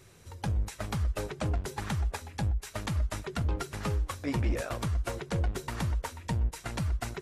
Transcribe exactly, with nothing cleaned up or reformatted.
B B L